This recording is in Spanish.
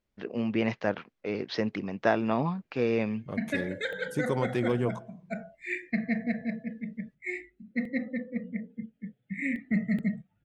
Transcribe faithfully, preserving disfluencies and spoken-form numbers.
un bienestar eh, sentimental, ¿no? Que... Ok. Sí, como te digo yo.